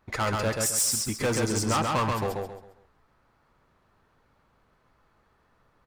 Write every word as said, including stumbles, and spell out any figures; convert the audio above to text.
contexts because it is not harmful.